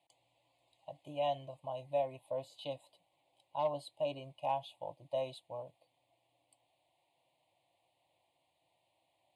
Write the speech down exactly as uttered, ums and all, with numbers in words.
At the end of my very first shift, I was paid in cash for the day's work.